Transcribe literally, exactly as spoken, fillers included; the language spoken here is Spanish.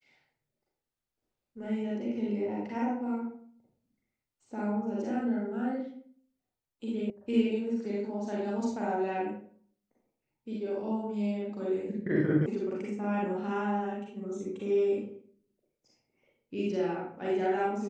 Imagínate que el día de la carpa, estábamos allá normal y llega y me escribe como salgamos para hablar. Y yo, oh, miércoles, que yo porque estaba enojada, que no sé qué. Y ya, ahí ya hablábamos